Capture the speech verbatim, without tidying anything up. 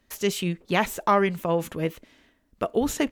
issue, yes, are involved with, but also